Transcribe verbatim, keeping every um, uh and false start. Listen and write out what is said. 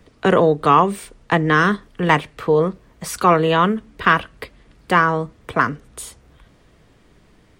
yr ogof, yna, Lerpwl, ysgolion, parc, dal, plant.